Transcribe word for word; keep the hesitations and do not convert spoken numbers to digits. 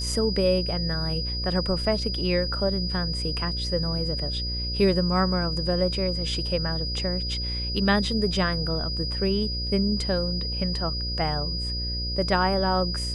so big and nigh that her prophetic ear could in fancy catch the noise of it, hear the murmur of the villagers as she came out of church, imagine the jangle of the three thin-toned Hintock bells, the dialogues